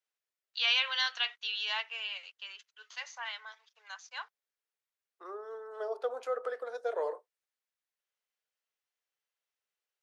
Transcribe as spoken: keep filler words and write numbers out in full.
¿Y hay alguna otra actividad que, que disfrutes además del gimnasio? Mm, me gusta mucho ver películas de terror.